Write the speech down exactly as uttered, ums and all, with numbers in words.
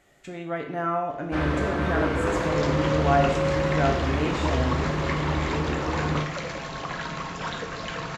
right now. I mean, until the cannabis is fully legalized throughout the nation,